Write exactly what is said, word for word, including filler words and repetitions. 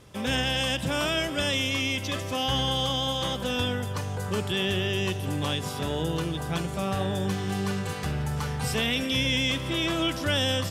Met her aged father, who did my soul confound, saying, if you'll dress